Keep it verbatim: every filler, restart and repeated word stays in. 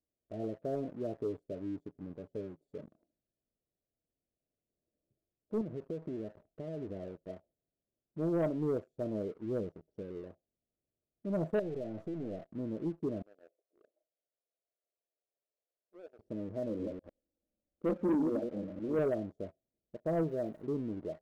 alkaen jakeesta viisikymmentäseitsemän. Kun he tekivät päivältä, muuan myös sanoi Jeesukselle, minä seuraan sinua, minne ikinä menetkin. Jeesus sanoi hänelle, kesillä on luolansa ja taivaan linnuja